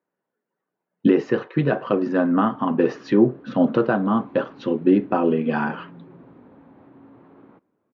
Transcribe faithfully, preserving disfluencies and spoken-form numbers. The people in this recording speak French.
Les circuits d'approvisionnement en bestiaux sont totalement perturbés par les guerres.